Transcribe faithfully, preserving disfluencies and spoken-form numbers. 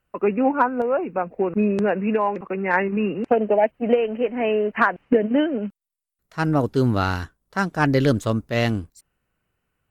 ก็อยู่หันเลยบางคนมีเงินพี่น้องก็ย้ายหนีเพิ่นก็ว่าสิเร่งเฮ็ดให้ทันเดือนนึงท่านเว้าตื่มว่าทางการได้เริ่มซ่อมแปลง